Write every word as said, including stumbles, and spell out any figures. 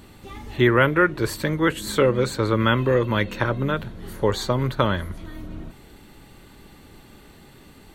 He rendered distinguished service as a member of my cabinet for some time.